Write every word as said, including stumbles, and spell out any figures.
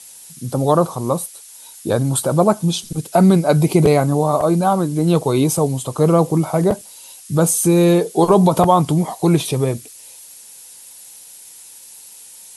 انت مجرد خلصت، يعني مستقبلك مش متأمن قد كده. يعني هو اي نعم الدنيا كويسة ومستقرة وكل حاجة، بس آه، اوروبا طبعا طموح كل الشباب.